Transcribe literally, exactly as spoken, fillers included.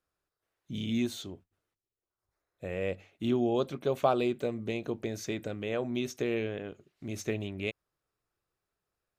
Isso. É. E o outro que eu falei também, que eu pensei também, é o Mister Mister Ninguém.